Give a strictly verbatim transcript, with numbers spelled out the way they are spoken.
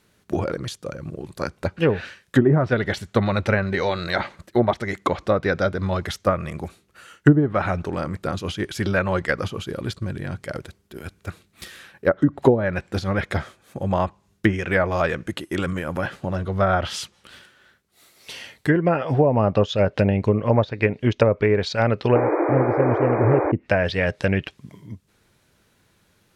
puhelimista ja muuta, että Joo. kyllä ihan selkeästi tuommoinen trendi on, ja omastakin kohtaa tietää, että emme oikeastaan niin kuin, hyvin vähän tulee mitään sosia- silleen oikeaa sosiaalista mediaa käytettyä, että, ja koen, että se on ehkä omaa piiriä laajempikin ilmiö, vai olenko väärässä? Kyllä mä huomaan tuossa, että niin kun omassakin ystäväpiirissä aina tulee ainakin sellaisia niin kun hetkittäisiä, että nyt